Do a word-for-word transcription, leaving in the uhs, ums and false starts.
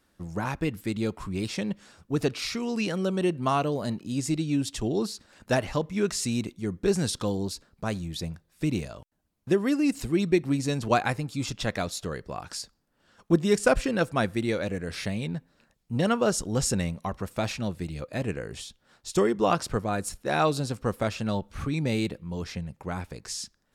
rapid video creation with a truly unlimited model and easy-to-use tools that help you exceed your business goals by using video. There are really three big reasons why I think you should check out Storyblocks. With the exception of my video editor, Shane, none of us listening are professional video editors. Storyblocks provides thousands of professional pre-made motion graphics.